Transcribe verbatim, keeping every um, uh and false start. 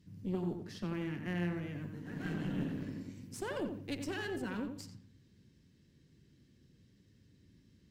Yorkshire area. So, it turns out